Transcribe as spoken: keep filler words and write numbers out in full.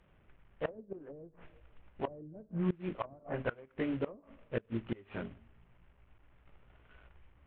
as well as while not using or interacting the application.